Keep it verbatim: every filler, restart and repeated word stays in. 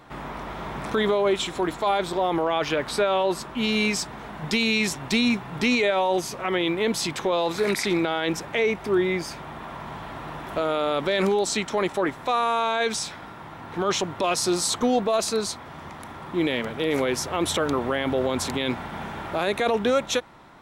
Prevost H two forty-fives, La Mirage X Ls, E's, D's, D, DLs, I mean M C twelves, M C nines, A threes, uh, Van Hool C twenty forty-fives, commercial buses, school buses, you name it. Anyways, I'm starting to ramble once again. I think that'll do it. Check